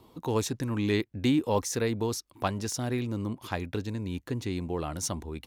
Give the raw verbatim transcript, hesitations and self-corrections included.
കോശത്തിനുള്ളിലെ deoxyribose പഞ്ചസാരയിൽ നിന്നും ഹൈഡ്രജനെ നീക്കം ചെയ്യുമ്പോൾ ആണ് സംഭവിക്കുന്നത്.